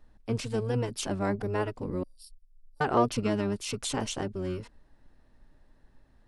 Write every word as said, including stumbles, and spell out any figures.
and to the limits of our grammatical rules. Not altogether with success, I believe.